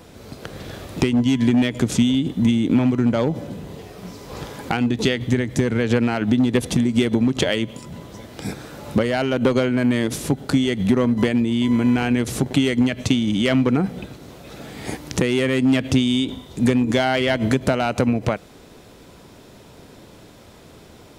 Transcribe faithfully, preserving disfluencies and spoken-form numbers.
te njiit li nekk fii di Mamadou Ndaw ànd ceeg directeur régional bi ñu def ci liggéey bu mucc ayib ba yàlla dogal na ne fukki yeeg juróom benn yi mën naa ne fukki yeeg ñett yi yemb na te yeneen ñett yi gën gaa yàgg talaata mu pat